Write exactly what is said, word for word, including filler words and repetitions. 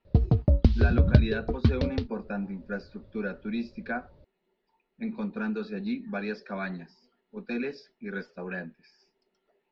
La localidad posee una importante infraestructura turística, encontrándose allí varias cabañas, hoteles y restaurantes.